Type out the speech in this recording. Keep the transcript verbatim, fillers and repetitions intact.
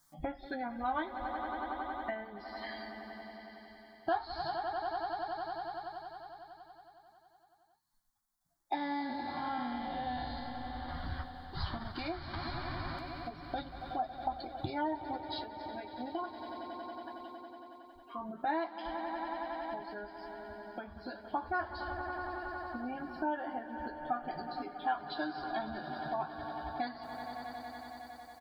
First we have line as thus, and uh, this one here has a big flat pocket here, which is like leather. On the back has a big zip pocket. On the inside it has a zip pocket and two pouches, and it's got has